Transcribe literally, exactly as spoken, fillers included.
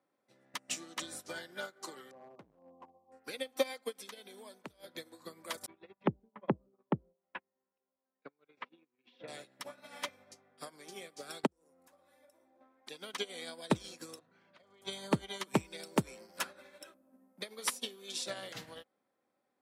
Through this binocular. When them talk with it, anyone talk, them will congratulate you tomorrow. Somebody see me shy. I'm here back. They know they are legal. Every day we they win and win. Them go see we shine.